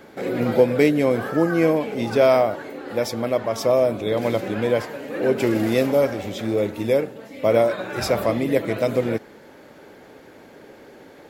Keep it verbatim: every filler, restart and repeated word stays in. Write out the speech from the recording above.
Un convenio en junio y ya la semana pasada entregamos las primeras ocho viviendas de subsidio de alquiler para esas familias que tanto necesitan.